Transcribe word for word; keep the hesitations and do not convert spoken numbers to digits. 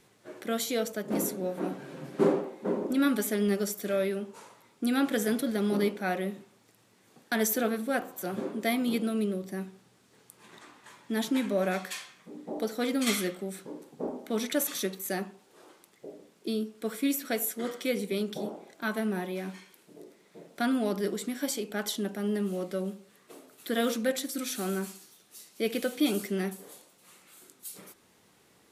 Prosi o ostatnie słowo. Nie mam weselnego stroju, nie mam prezentu dla młodej pary. Ale surowy władco, daj mi jedną minutę. Nasz nieborak podchodzi do muzyków, pożycza skrzypce i po chwili słychać słodkie dźwięki Ave Maria. Pan młody uśmiecha się i patrzy na pannę młodą, która już beczy wzruszona. Jakie to piękne!